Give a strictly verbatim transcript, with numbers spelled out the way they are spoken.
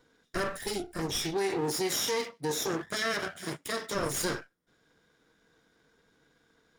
appris à jouer aux échecs de son père à quatorze ans.